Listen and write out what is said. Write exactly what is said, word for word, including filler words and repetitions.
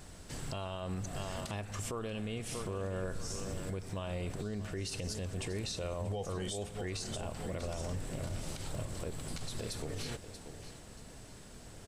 Um, I have preferred enemy for with my rune priest against infantry, so wolf or priest. wolf priest, that, whatever that one. Yeah, I played Space Wolves.